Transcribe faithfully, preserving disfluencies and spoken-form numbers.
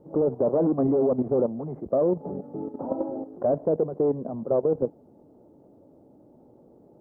Club de Ràdio Manlleu, emissora municipal, que ha estat emetent en proves